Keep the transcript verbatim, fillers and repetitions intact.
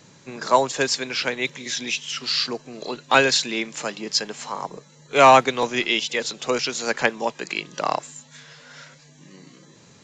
Grau und Felswände scheinen jegliches Licht zu schlucken und alles Leben verliert seine Farbe. Ja, genau wie ich, der jetzt enttäuscht ist, dass er keinen Mord begehen darf.